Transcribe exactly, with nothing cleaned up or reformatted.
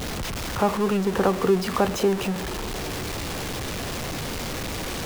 Как выглядит рак груди, картинки.